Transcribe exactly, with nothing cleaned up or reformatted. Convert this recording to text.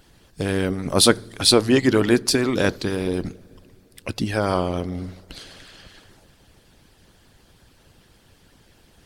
Øhm, og, så, og så virkede det jo lidt til, at, øh, at de her... Øh,